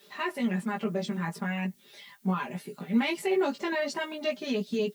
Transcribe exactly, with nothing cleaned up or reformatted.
پس این قسمت رو بهشون حتما معرفی کنین. من یک سری نکته نوشتم اینجا که یکی